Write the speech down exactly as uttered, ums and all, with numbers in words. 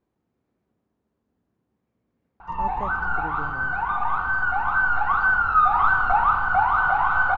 А как ты придумал?